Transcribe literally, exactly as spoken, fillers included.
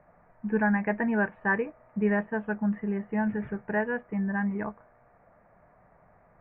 Durant aquest aniversari, diverses reconciliacions i sorpreses tindran lloc.